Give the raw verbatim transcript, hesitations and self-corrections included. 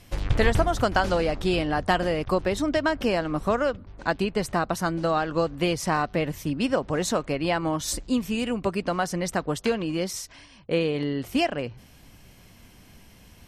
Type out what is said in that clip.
Te lo estamos contando hoy aquí en la tarde de COPE. Es un tema que a lo mejor a ti te está pasando algo desapercibido. Por eso queríamos incidir un poquito más en esta cuestión y es el cierre.